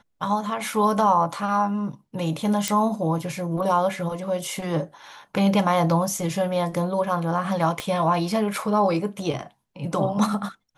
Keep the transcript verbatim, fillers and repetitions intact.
然后他说到，他每天的生活就是无聊的时候就会去便利店买点东西，顺便跟路上流浪汉聊天。哇，一下就戳到我一个点，你懂哦，吗？